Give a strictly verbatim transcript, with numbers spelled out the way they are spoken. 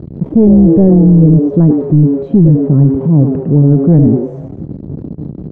Thin, bony and slightly tumefied head wore a grimace.